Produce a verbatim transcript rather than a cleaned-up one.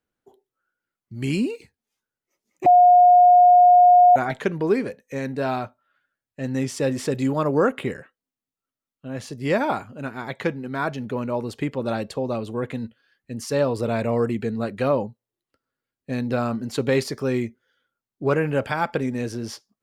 Me? I couldn't believe it. And, uh, and they said, he said, do you want to work here? And I said, yeah. And I, I couldn't imagine going to all those people that I told I was working in sales that I had already been let go. And, um, and so basically what ended up happening is, is